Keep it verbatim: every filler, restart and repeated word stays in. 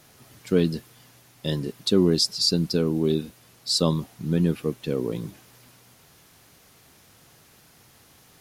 trade and tourist center with some manufacturing.